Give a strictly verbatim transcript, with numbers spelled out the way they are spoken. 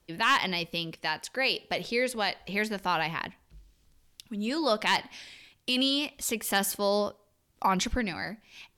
that, and I think that's great. But here's what here's the thought I had. When you look at any successful entrepreneur